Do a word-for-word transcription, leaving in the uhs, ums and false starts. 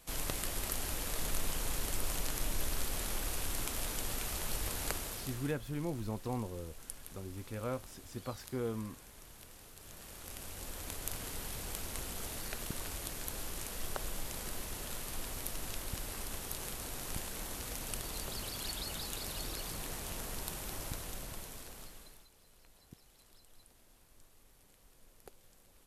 Si je voulais absolument vous entendre dans Les Éclaireurs, c'est parce que...